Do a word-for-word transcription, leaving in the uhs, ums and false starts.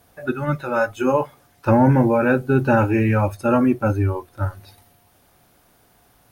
بدون توجه تمام موارد تغییر یافته را میپذیرفتند.